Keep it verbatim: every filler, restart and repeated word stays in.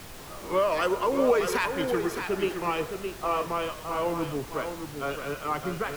Well, I'm always happy to, to meet my uh, my, my honourable friend, uh, and I congratulate